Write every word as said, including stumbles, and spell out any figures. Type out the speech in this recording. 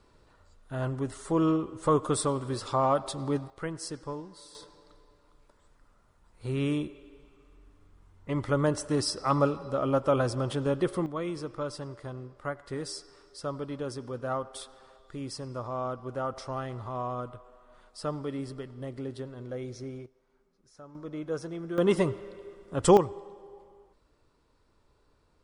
and with full focus of his heart, with principles, he implements this amal that Allah Ta'ala has mentioned. There are different ways a person can practice. Somebody does it without peace in the heart, without trying hard. Somebody is a bit negligent and lazy. Somebody doesn't even do anything at all.